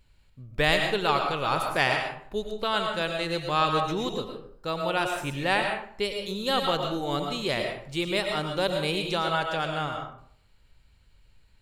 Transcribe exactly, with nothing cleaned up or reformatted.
Bank locker आस्तै भुगतान करने दे बावजूद कमरा सि'ल्ला ऐ ते इ'यां बदबू औंदी ऐ जे में अंदर नेईं जाना चाह्न्नां।